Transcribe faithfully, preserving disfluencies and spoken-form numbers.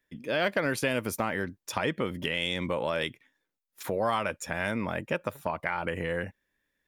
I can understand if it's not your type of game, but like four out of ten, like get the fuck out of here.